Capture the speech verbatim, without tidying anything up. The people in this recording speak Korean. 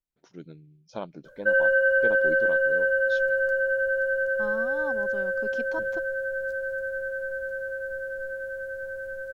부르는 사람들도 꽤나 많, 꽤나 보이더라고요. 보시면. 아, 맞아요. 그 기타 네. 특,